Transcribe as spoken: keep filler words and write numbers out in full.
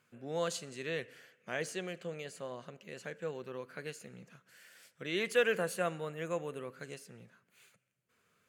무엇인지를 말씀을 통해서 함께 살펴보도록 하겠습니다. 우리 일 절을 다시 한번 읽어보도록 하겠습니다.